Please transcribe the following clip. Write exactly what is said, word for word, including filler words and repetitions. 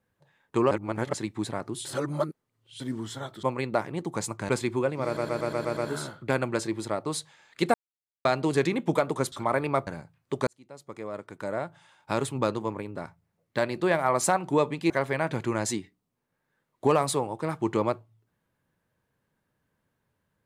Dolar Salman seribu seratus. Salman seribu seratus. Pemerintah ini tugas negara sebelas ribu kan lima ratus udah enam belas ribu seratus. Kita bantu. Jadi ini bukan tugas kemarin lima belas. Tugas kita sebagai warga negara harus membantu pemerintah. Dan itu yang alasan gue pikir Kelvena udah donasi. Gue langsung oke lah bodo amat.